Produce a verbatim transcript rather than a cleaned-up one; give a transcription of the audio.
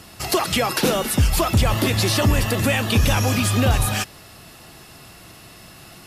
Fuck y'all clubs, fuck y'all bitches. Your Instagram can gobble these nuts.